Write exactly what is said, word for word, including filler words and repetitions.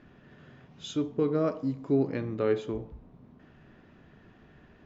Superga Equal and Daiso